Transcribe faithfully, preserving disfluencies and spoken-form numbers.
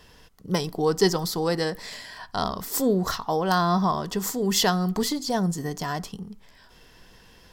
美国这种所谓的呃富豪啦，就富商，不是这样子的家庭。